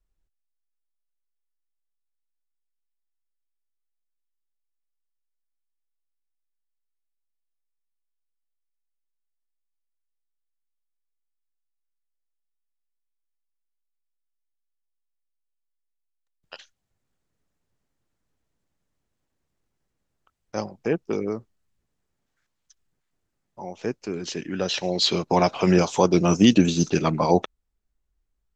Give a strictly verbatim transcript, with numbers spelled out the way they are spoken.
Ah, En fait, euh, en fait, euh, j'ai eu la chance euh, pour la première fois de ma vie de visiter la Maroc.